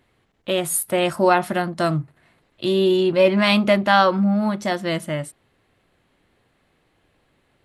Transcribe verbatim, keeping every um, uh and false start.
este, jugar frontón. Y él me ha intentado muchas veces.